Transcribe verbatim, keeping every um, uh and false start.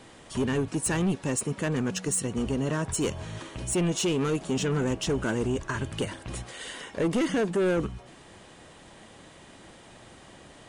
Kina je uticajniji pesnika nemačke srednje generacije. Sinoć je imao i književno veče u galeriji Art Gert. Gerhard